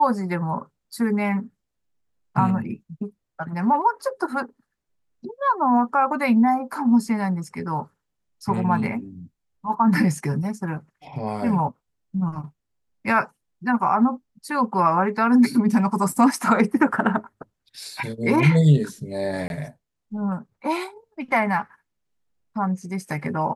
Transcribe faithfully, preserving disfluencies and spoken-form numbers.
当時でも中年、あの、うん。い、いたんで、まあもうちょっとふ、今の若い子ではいないかもしれないんですけど、うそこまで。ん。わかんないですけどね、それは。ではい。も、うん。いや、なんかあの中国は割とあるんだよみたいなことをその人が言ってたから、すえ、ごいですね。うん、えみたいな感じでしたけど、